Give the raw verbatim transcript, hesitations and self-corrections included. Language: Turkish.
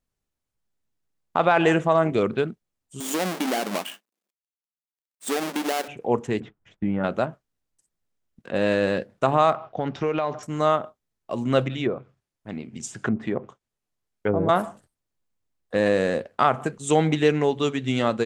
Haberleri falan gördün. Zombiler var. Zombiler ortaya çıkmış dünyada. Ee, daha kontrol altına alınabiliyor. Hani bir sıkıntı yok. Evet. Ama e, artık zombilerin olduğu bir dünyada